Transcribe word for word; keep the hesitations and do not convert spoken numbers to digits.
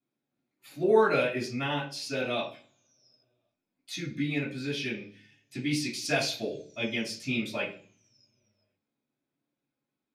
Florida is not set up to be in a position to be successful against teams like